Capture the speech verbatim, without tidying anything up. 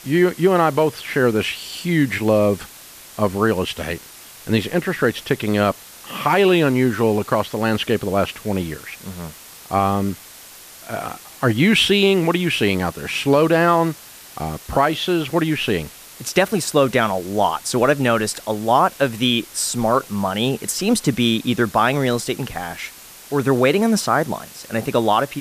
you you and I both share this huge love of real estate, and these interest rates ticking up, highly unusual across the landscape of the last twenty years. Mm-hmm. Um, uh, are you seeing, what are you seeing out there? Slowdown, uh, prices, what are you seeing? It's definitely slowed down a lot. So what I've noticed, a lot of the smart money, it seems to be either buying real estate in cash or they're waiting on the sidelines. And I think a lot of people